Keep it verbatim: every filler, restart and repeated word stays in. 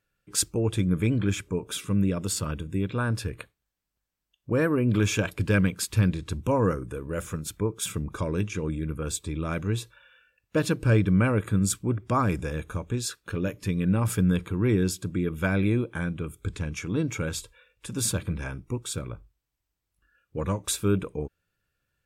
exporting of English books from the other side of the Atlantic. Where English academics tended to borrow their reference books from college or university libraries, better-paid Americans would buy their copies, collecting enough in their careers to be of value and of potential interest to the second-hand bookseller. What Oxford or